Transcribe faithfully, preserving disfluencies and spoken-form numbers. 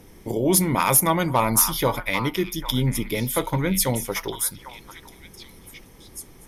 Rosen Maßnahmen waren sicher auch einige, die gegen die Genfer Konvention verstoßen.